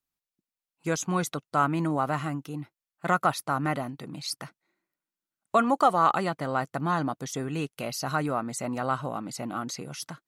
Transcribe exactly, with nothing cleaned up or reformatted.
Jos muistuttaa minua vähänkin, rakastaa mädäntymistä. On mukavaa ajatella, että maailma pysyy liikkeessä hajoamisen ja lahoamisen ansiosta.